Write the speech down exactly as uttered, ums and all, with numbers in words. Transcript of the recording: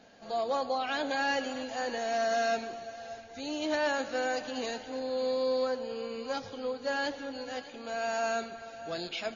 وَوَضَعَهَا لِلْأَنَامِ فِيهَا فَاكِهَةٌ وَالنَّخْلُ ذَاتُ الْأَكْمَامِ وَالْحَبُّ